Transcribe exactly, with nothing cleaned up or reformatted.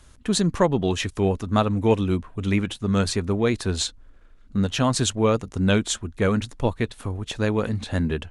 It was improbable, she thought, that Madame Gordeloup would leave it to the mercy of the waiters, and the chances were that the notes would go into the pocket for which they were intended.